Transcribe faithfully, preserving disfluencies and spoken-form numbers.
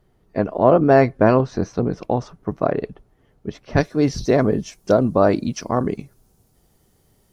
An automatic battle system is also provided, which calculates damage done by each army.